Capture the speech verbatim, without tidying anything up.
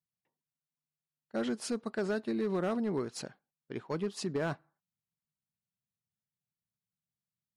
Кажется, показатели выравниваются. Приходит в себя.